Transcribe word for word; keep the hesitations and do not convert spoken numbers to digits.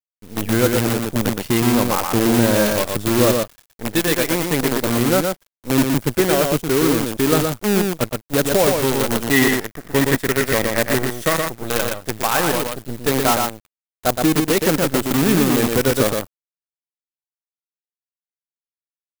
vi hører det her med Luther King og Maradona og så videre. Men det vækker ingenting, det vækker minder, men de forbinder også støvlet med spillere. Og jeg tror ikke på, at måske grunden til Beckham er blevet så populær. Det var jo også, fordi dengang, der blev det Beckham, der blev solidt med en Predator.